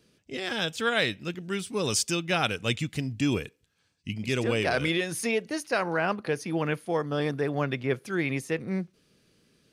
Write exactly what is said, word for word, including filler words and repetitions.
Yeah, that's right. Look at Bruce Willis. Still got it. Like, you can do it. You can get Still away with it. I mean, he didn't see it this time around because he wanted four million dollars. They wanted to give three. And he said, mm,